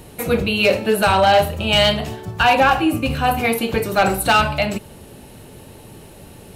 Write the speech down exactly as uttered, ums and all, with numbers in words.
would be the Zalas, and I got these because Hair Secrets was out of stock, and